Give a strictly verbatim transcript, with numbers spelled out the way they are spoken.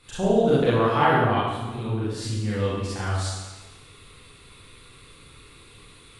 told that there were high rocks looking over the sea near Loki's house.